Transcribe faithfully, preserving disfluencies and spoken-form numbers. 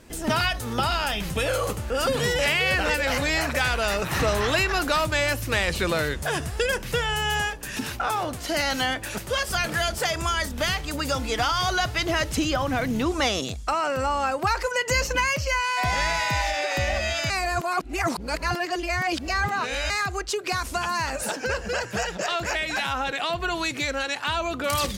It's not mine, boo. And Honey Win got a Selena Gomez smash alert. Oh, Tanner. Plus, our girl Tamar's back, and we gonna get all up in her tea on her new man. Oh, Lord. Welcome to Dish Nation! Yeah, what you got for us? Okay, y'all, honey. Over the weekend, honey, our girl